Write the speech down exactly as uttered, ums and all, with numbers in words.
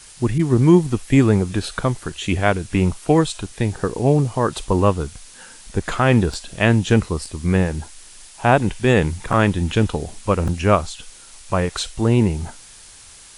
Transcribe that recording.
Would he remove the feeling of discomfort she had at being forced to think her own heart's beloved, the kindest and gentlest of men, hadn't been kind and gentle but unjust, by explaining